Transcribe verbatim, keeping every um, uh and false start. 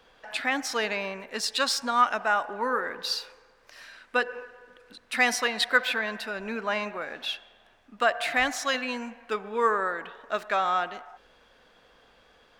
translating is just not about words, but translating Scripture into a new language, but translating the Word of God